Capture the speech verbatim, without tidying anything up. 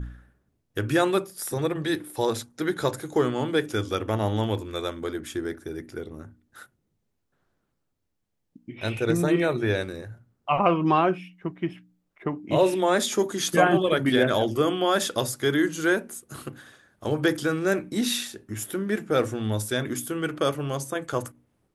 Ya bir anda sanırım bir farklı bir katkı koymamı beklediler. Ben anlamadım neden böyle bir şey beklediklerini. Enteresan Şimdi geldi yani. az maaş çok iş çok Az iş maaş çok iş tam olarak yani prensibiyle. aldığım maaş asgari ücret ama beklenilen iş üstün bir performans yani üstün bir performanstan kat